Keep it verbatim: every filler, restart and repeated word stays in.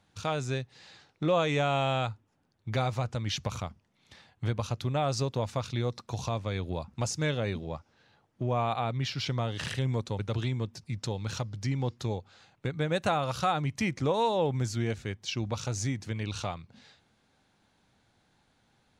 הזה לא היה גאוות המשפחה. ובחתונה הזאת הוא הפך להיות כוכב האירוע, מסמר האירוע. הוא מישהו שמעריכים אותו, מדברים איתו, מכבדים אותו. באמת הערכה אמיתית, לא מזויפת, שהוא בחזית ונלחם.